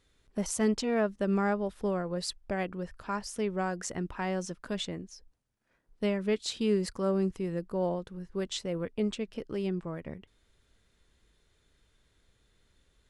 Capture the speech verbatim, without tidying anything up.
The center of the marble floor was spread with costly rugs and piles of cushions, their rich hues glowing through the gold with which they were intricately embroidered.